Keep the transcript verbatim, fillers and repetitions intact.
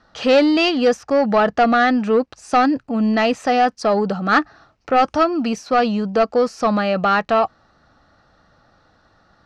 खेलले यसको वर्तमान रूप सन् उन्नाइस सय चौधमा प्रथम विश्वयुद्धको समयबाट